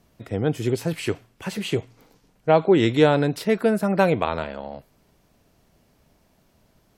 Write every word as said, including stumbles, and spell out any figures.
되면 주식을 사십시오, 파십시오 라고 얘기하는 책은 상당히 많아요.